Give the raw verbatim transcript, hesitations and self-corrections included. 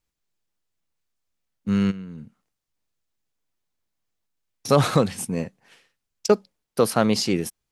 うん。そうですね。ちょっと寂しいです。